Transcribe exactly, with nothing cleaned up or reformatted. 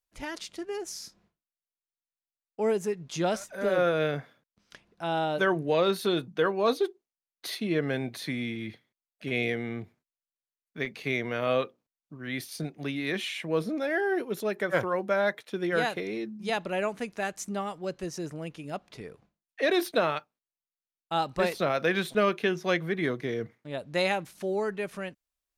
attached to this? Or is it just the... Uh, uh, there was a there was a T M N T game that came out recently-ish, wasn't there? It was like a yeah. throwback to the yeah, arcade. Yeah, but I don't think that's not what this is linking up to. It is not. Uh, but it's not. They just know kids like video game. Yeah, they have four different